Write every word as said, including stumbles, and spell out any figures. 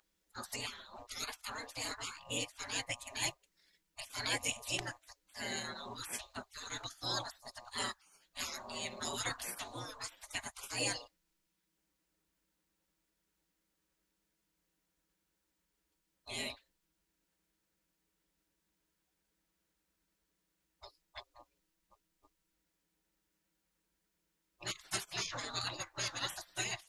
فظيعة. وتعرف كمان فيها بقى فنادق هناك. الفنادق دي ما بتتنورش بالكهرباء خالص، بتبقى يعني منورة بالصابون بس كده، تخيل. إيه. لا بس احنا بقول لك بقى بلاش الصيف،